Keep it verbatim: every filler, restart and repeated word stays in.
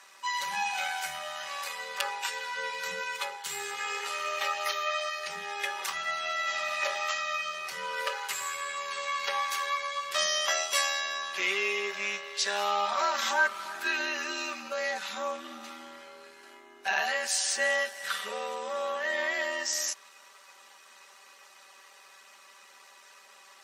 तेरी चाहत में हम ऐसे खोए